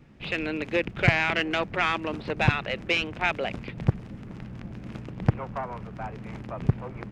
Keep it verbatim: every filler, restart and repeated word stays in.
And a good crowd and no problems about it being public. No problems about it being public. So you